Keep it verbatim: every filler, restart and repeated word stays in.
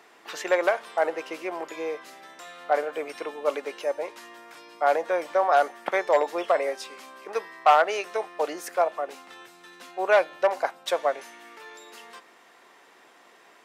खुशी लगला पानी देखिए मुझे पानी टे भीतर को गली देखा पानी तो एकदम आंठे तल को ही पानी अच्छी किंतु पानी एकदम परिष्कार पानी पूरा एकदम काच पानी।